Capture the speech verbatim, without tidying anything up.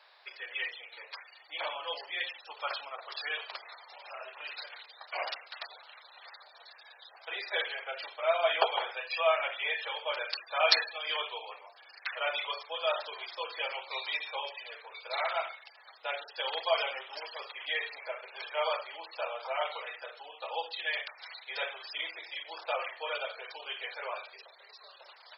Dite dieci che imamo novu riječ, to pa ćemo na početku radi prisežem. Prisežem da ću prava i obaveze člana vijeća obavljati savjesno i odgovorno radi gospodarskog i socijalnog probitka općine Podstrana, da ću se u obavljanju dužnosti vijećnika pridržavati Ustava, zakona i statuta općine i da ću štititi ustavni poredak Republike Hrvatske.